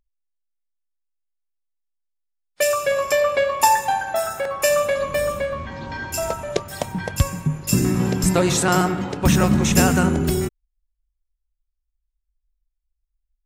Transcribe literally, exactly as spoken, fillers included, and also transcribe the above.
Stoisz sam pośrodku świata,